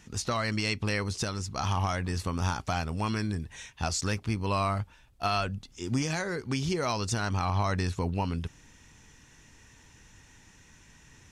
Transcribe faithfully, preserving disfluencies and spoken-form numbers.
The star N B A player was telling us about how hard it is for him to find a woman and how slick people are. Uh, we heard, we hear all the time how hard it is for a woman to